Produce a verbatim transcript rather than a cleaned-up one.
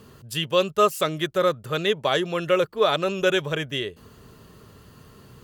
ଜୀବନ୍ତ ସଙ୍ଗୀତର ଧ୍ୱନି ବାୟୁମଣ୍ଡଳକୁ ଆନନ୍ଦରେ ଭରିଦିଏ।